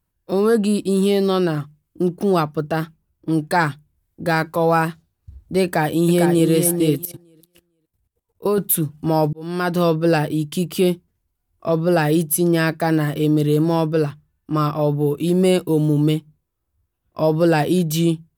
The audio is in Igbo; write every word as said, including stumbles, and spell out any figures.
O nweghị ihe nọ na nkwuwapụta nke a ga-akọwa dịka ihe nyere steeti, òtù maọbụ mmadụ ọbụla ikike ọbụla itinye aka na emereme ọbụla ma ọ bụ ime omume ọbụla iji